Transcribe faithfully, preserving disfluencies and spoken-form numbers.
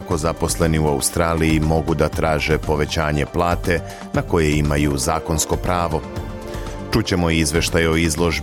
Ako zaposleni u Australiji mogu da traže povećanje plate na koje imaju zakonsko pravo. Čućemo i izveštaj o izložbi